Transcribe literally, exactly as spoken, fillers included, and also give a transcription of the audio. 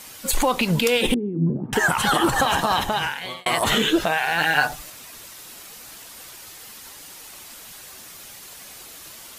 It's fucking game.